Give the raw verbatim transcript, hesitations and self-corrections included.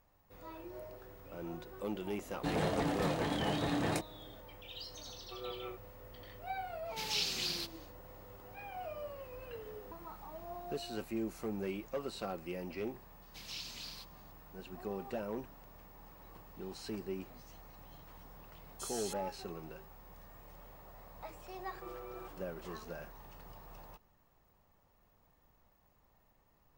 And underneath that we have the pearls. This is a view from the other side of the engine. As we go down, you'll see the cold air cylinder. There it is there.